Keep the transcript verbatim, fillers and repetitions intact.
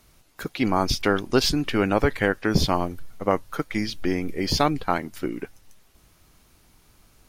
Cookie Monster listened to another character's song about cookies being a sometime food.